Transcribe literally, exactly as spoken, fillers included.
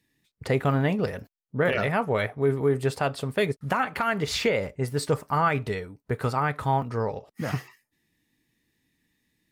take on an alien. Really, yeah. have we? We've we've just had some figures. That kind of shit is the stuff I do because I can't draw. Yeah.